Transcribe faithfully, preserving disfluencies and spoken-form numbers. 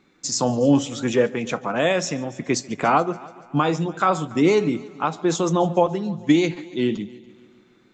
se são monstros que de repente aparecem, não fica explicado, mas no caso dele, as pessoas não podem ver ele.